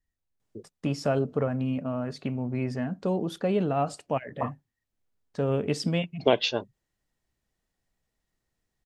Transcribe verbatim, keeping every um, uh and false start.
तीस साल पुरानी अ, इसकी मूवीज हैं, तो उसका ये लास्ट पार्ट है। तो इसमें अच्छा।